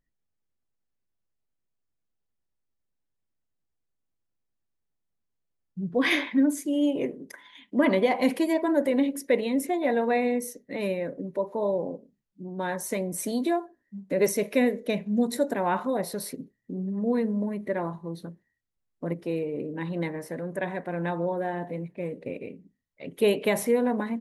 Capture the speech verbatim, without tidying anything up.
Bueno, sí. Bueno, ya es que ya cuando tienes experiencia ya lo ves eh, un poco más sencillo, pero sí es que, que es mucho trabajo, eso sí, muy, muy trabajoso. Porque imagínate, hacer un traje para una boda, tienes que, que, que, que ha sido lo más